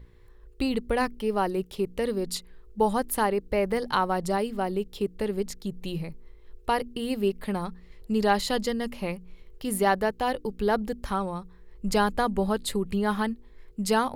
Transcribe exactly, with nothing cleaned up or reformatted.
ਭੀੜ ਭੜੱਕੇ ਵਾਲੇ ਖੇਤਰ ਵਿੱਚ ਬਹੁਤ ਸਾਰੇ ਪੈਦਲ ਆਵਾਜਾਈ ਵਾਲੇ ਖੇਤਰ ਵਿੱਚ ਕੀਤੀ ਹੈ, ਪਰ ਇਹ ਵੇਖਣਾ ਨਿਰਾਸ਼ਾਜਨਕ ਹੈ ਕੀ ਜ਼ਿਆਦਾਤਰ ਉਪਲਬਧ ਥਾਵਾਂ ਜਾਂ ਤਾਂ ਬਹੁਤ ਛੋਟੀਆਂ ਹਨ ਜਾਂ